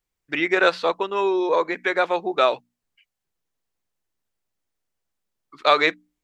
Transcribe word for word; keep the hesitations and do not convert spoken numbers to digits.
Briga era só quando alguém pegava Rugal. Alguém